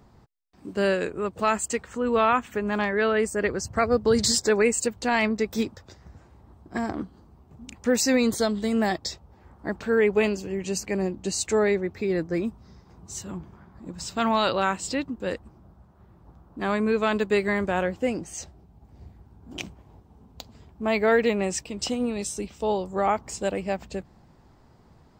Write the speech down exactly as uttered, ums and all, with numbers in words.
the, the plastic flew off, and then I realized that it was probably just a waste of time to keep um, pursuing something that our prairie winds were just going to destroy repeatedly. So it was fun while it lasted, but now we move on to bigger and badder things. My garden is continuously full of rocks that I have to